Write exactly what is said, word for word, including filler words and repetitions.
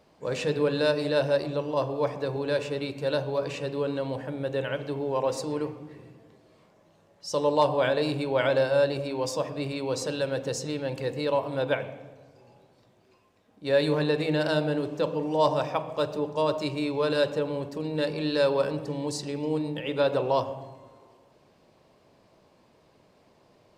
وأشهد أن لا إله إلا الله وحده لا شريك له وأشهد أن محمدًا عبده ورسوله صلى الله عليه وعلى آله وصحبه وسلم تسليمًا كثيرًا. أما بعد، يا أيها الذين آمنوا اتقوا الله حق تقاته ولا تموتن إلا وأنتم مسلمون. عباد الله،